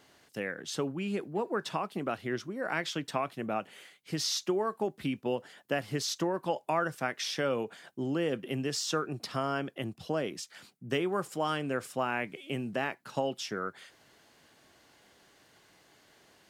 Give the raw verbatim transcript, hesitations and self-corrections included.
there. So we, what we're talking about here is we are actually talking about historical people that historical artifacts show lived in this certain time and place. They were flying their flag in that culture.